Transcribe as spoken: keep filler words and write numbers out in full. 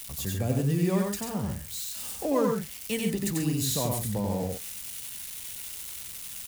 sponsored by the New York Times, or In Between Softball